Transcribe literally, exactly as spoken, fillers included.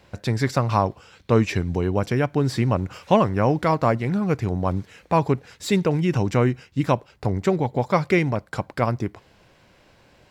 正式生效，對傳媒或者一般市民可能有較大影響嘅條文，包括煽動意圖罪以及同中國國家機密及間諜